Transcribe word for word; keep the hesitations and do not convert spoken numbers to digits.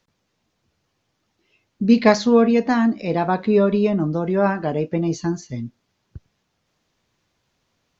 Bi kasu horietan erabaki horien ondorioa garaipena izan zen.